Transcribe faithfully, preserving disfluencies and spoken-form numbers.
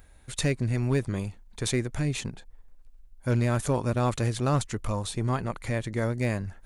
I've taken him with me to see the patient, only I thought that after his last repulse he might not care to go again.